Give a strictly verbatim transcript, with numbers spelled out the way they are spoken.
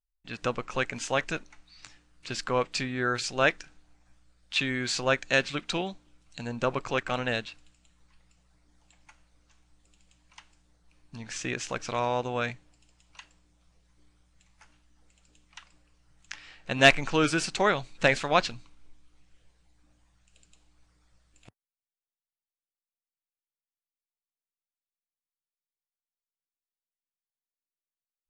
Just double click and select it. Just go up to your select, choose select edge loop tool, and then double click on an edge. You can see it selects it all the way. And that concludes this tutorial. Thanks for watching.